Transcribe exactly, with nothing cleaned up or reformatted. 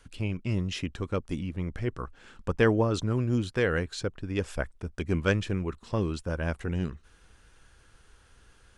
came in, she took up the evening paper, but there was no news there except to the effect that the convention would close that afternoon.